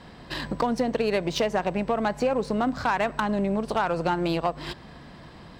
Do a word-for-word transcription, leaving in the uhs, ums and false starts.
კონცენტრირების შესახებ ინფორმაცია რუსულმა მხარემ ანონიმურ წყაროსგან მიიღო.